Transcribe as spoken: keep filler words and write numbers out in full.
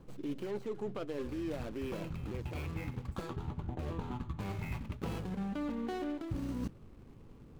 ¿Y quién se ocupa del día a día de esta gente?